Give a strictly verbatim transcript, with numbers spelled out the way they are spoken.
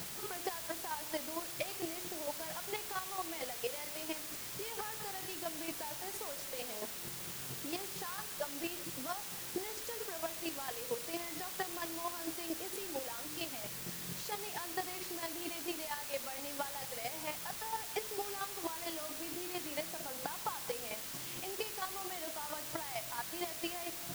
प्रचार प्रसार से दूर एकनिष्ठ होकर अपने कामों में लगे रहते हैं। ये हर तरह की गंभीरता से सोचते हैं। ये शांत, गंभीर व निश्चल प्रवृत्ति वाले होते हैं। डॉक्टर मनमोहन सिंह इसी मूलांक के हैं। शनि अंतरिक्ष में धीरे धीरे आगे बढ़ने वाला ग्रह है, अतः इस मूलांक वाले लोग भी धीरे धीरे सफलता पाते हैं। इनके कामों में रुकावट प्राय आती रहती है।